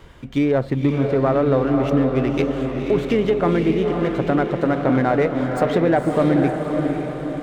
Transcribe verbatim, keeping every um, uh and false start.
कि सिद्धू मूसेवाला, लॉरेंस बिश्नोई को लेके, उसके नीचे कमेंट देखिए कितने खतरनाक खतरनाक कमेंट आ रहे हैं। सबसे पहले आपको कमेंट